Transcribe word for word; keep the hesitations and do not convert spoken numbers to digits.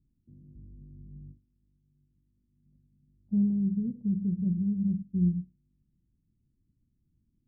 Самый известный пейзажист в России.